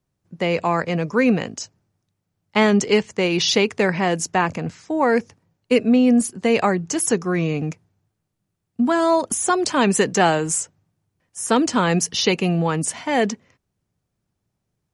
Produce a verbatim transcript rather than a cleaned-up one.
they are in agreement. And if they shake their heads back and forth, it means they are disagreeing. Well, sometimes it does. Sometimes shaking one's head